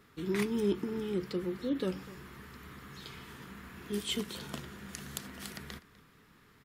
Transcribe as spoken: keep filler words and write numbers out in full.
Не, не этого года. Значит,